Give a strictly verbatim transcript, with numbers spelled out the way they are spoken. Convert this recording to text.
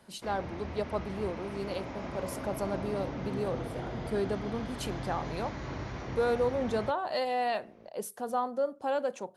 işler bulup yapabiliyoruz. Yine ekmek parası kazanabiliyor biliyoruz yani. Köyde bunun hiç imkanı yok. Böyle olunca da e, es- kazandığın para da çok